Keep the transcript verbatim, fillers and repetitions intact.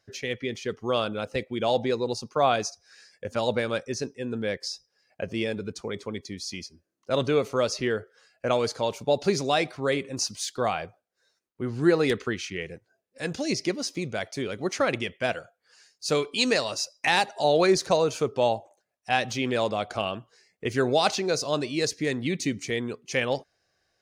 championship run. And I think we'd all be a little surprised if Alabama isn't in the mix at the end of the twenty twenty-two season. That'll do it for us here at Always College Football. Please like, rate, and subscribe. We really appreciate it. And please give us feedback too. Like, we're trying to get better. So email us at alwayscollegefootball at gmail dot com. If you're watching us on the E S P N YouTube channel, channel